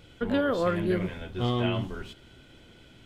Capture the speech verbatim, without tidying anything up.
Or you? And it just um, downburst.